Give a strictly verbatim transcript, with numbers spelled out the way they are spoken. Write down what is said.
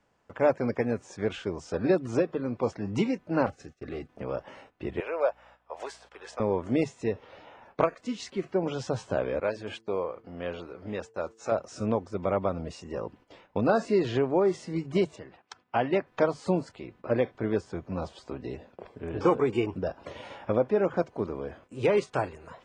демократы наконец свершился. Лед Зеппелин после девятнадцатилетнего перерыва выступили снова вместе, практически в том же составе, разве что между, вместо отца сынок за барабанами сидел. У нас есть живой свидетель. Олег Корсунский. Олег, приветствую нас в студии. Добрый день. Да. Во-первых, откуда вы? Я из Таллина.